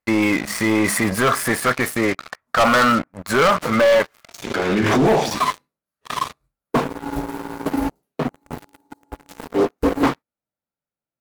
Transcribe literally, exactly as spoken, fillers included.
c'est, c'est, c'est dur, c'est sûr que c'est quand même dur, mais... C'est quand même éprouvant.